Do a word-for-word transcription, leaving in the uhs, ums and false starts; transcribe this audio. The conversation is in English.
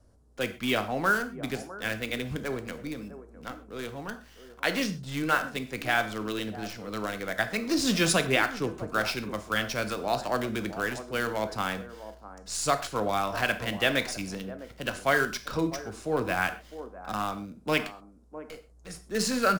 like be a homer because and I think anyone that would know me, I'm not really a homer. I just do not think the Cavs are really in a position where they're running it back. I think this is just like the actual progression of a franchise that lost arguably the greatest player of all time, sucked for a while, had a pandemic season, had to fire its coach before that. Um, like, this, this is